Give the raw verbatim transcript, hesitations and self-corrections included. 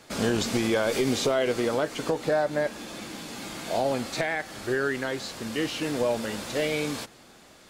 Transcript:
Here's the uh, inside of the electrical cabinet. All intact, very nice condition, well maintained.